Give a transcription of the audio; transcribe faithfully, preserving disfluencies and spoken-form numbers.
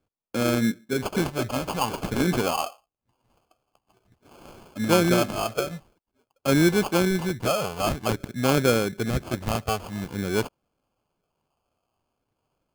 Um, that's because the details fit into that. I mean, well, does that happen? I mean, just don't use it though, right? Like, no, the, the next example in, in the list